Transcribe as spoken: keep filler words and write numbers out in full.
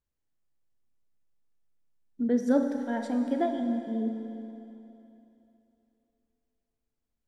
بالظبط، فعشان كده يعني.